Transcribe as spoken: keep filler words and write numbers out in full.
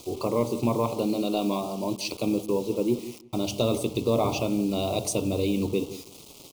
وقررت مره واحده ان انا لا ما ما كنتش اكمل في الوظيفه دي، انا اشتغل في التجاره عشان اكسب ملايين وكده.